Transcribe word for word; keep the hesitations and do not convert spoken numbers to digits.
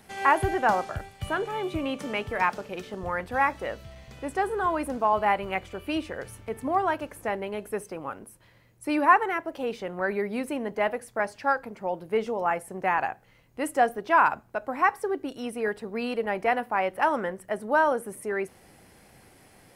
As a developer, sometimes you need to make your application more interactive. This doesn't always involve adding extra features. It's more like extending existing ones. So you have an application where you're using the DevExpress chart control to visualize some data. This does the job, but perhaps it would be easier to read and identify its elements as well as the series.